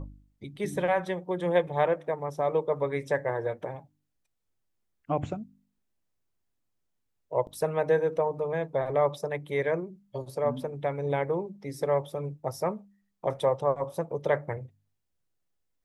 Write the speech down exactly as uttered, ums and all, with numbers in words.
कि किस राज्य को जो है भारत का मसालों का बगीचा कहा जाता है? ऑप्शन। ऑप्शन मैं दे देता हूँ तुम्हें। पहला ऑप्शन है केरल, दूसरा हम्म, ऑप्शन तमिलनाडु, तीसरा ऑप्शन असम और चौथा ऑप्शन उत्तराखंड।